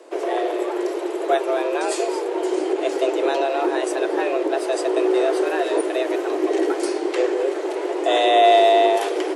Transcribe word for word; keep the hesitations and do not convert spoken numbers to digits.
Pues Rubén Náutic, este, intimándonos a desalojar en un plazo de setenta y dos horas el predio que estamos ocupando. Eh,